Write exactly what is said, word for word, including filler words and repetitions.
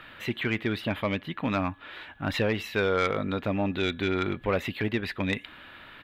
Sécurité aussi informatique, on a un, un service euh, notamment de, de pour la sécurité parce qu'on est